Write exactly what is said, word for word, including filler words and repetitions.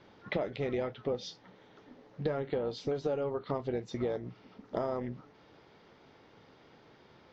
Cotton candy octopus. Down it goes. There's that overconfidence again. Um,